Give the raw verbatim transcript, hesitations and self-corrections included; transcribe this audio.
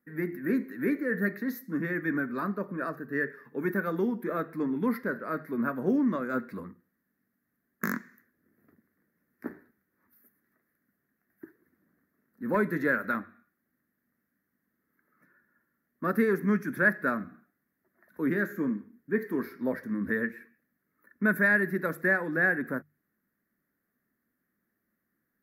vi vi vi er det kristne her vi med blanda oss med allt det her och vi tar lot i öllon och lust efter öllon har hona i öllon. Jag var inte göra det. Matteus nio tretton och Jesus Viktors losten her. Men färdig till av sted och lärer kvart